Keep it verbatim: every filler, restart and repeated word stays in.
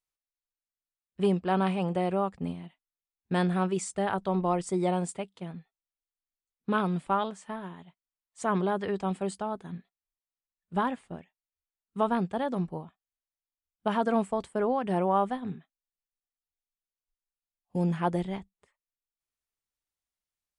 Vimplarna hängde rakt ner, men han visste att de bar siarens tecken. Manfalls här, samlad utanför staden. Varför? Vad väntade de på? Vad hade de fått för order och av vem? Hon hade rätt.